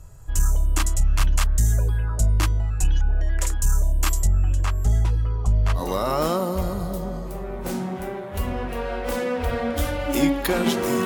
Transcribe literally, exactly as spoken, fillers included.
И каждый